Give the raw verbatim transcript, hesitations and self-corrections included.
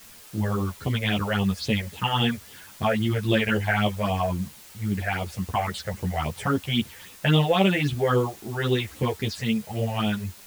were coming out around the same time. Uh, you would later have um, you would have some products come from Wild Turkey, and a lot of these were really focusing on